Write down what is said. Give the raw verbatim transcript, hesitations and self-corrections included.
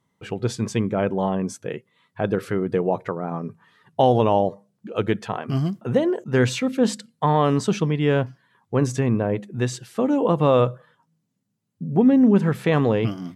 social distancing guidelines. They had their food. They walked around. All in all, a good time. Mm-hmm. Then there surfaced on social media Wednesday night this photo of a woman with her family mm-hmm.